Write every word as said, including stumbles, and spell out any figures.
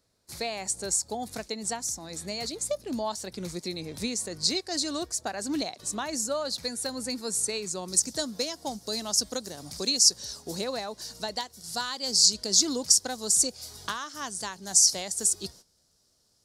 Festas, confraternizações, né? E a gente sempre mostra aqui no Vitrine Revista dicas de looks para as mulheres. Mas hoje pensamos em vocês, homens, que também acompanham o nosso programa. Por isso, o Reuel vai dar várias dicas de looks para você arrasar nas festas e